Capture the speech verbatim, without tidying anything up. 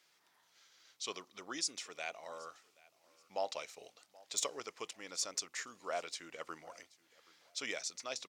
So the, the reasons for that are multifold. To start with, it puts me in a sense of true gratitude every morning. So yes, it's nice to